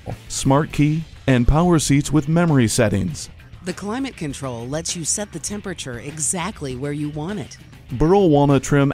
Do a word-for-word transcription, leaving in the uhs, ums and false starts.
smart key, and power seats with memory settings. The climate control lets you set the temperature exactly where you want it. Burl walnut trim